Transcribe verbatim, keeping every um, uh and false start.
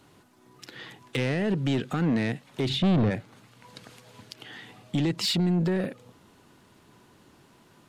Eğer bir anne eşiyle iletişiminde